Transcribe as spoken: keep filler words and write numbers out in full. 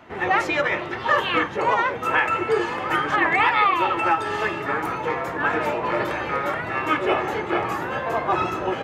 And we'll see you then. Good job. Thank you so much. Thank you very much. Good job, good job.